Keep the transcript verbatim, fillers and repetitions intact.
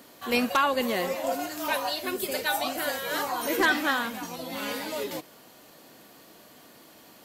เล็งเป้ากันใหญ่ฝั่งนี้ทำกิจกรรมไหมคะไม่ทำค่ะ